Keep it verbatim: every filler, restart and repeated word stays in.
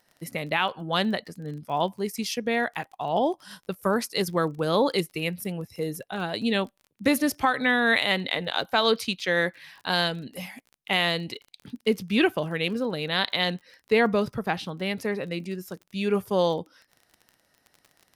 stand out. One that doesn't involve Lacey Chabert at all. The first is where Will is dancing with his, uh, you know, business partner and and a fellow teacher, um, and it's beautiful. Her name is Elena, and they are both professional dancers, and they do this like beautiful